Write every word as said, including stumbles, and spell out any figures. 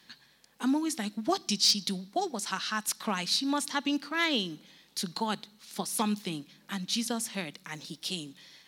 I'm always like, what did she do? What was her heart's cry? She must have been crying to God for something. And Jesus heard and he came.